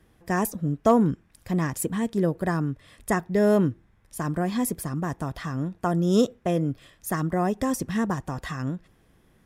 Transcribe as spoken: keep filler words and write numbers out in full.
ก๊าซหุงต้มขนาดสิบห้ากิโลกรัมจากเดิมสามร้อยห้าสิบสามบาทต่อถังตอนนี้เป็นสามร้อยเก้าสิบห้าบาทต่อถัง